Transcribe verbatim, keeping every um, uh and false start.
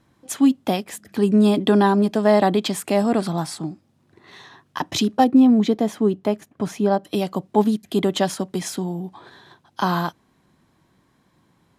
svůj text klidně do námětové rady Českého rozhlasu. A případně můžete svůj text posílat i jako povídky do časopisů a